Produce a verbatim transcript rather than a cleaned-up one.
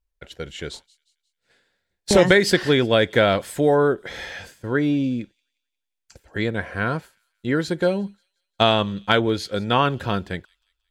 that it's just so yeah. basically like uh four three three and a half years ago um I was a non-content